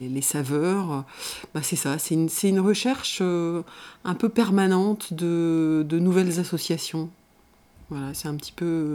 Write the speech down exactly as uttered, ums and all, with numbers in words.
les saveurs. Bah, c'est ça, c'est une, c'est une recherche euh, un peu permanente de, de nouvelles associations. Voilà, c'est un petit peu